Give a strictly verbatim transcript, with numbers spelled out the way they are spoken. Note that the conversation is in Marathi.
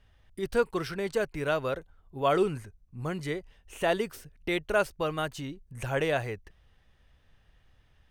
इथं कृष्णेच्या तीरावर वाळुंज म्हणजे सॅलिक्स टेट्रास्पर्माची झाडे आहेत.